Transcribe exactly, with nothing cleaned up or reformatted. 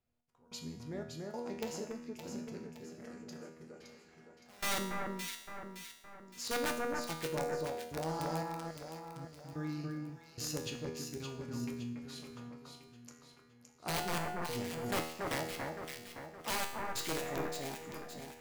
Of course means marriage. Oh, I guess it doesn't take it to marriage. Um, so let's talk about why marriage is such a big deal with religion. Uh, yeah, yeah, yeah.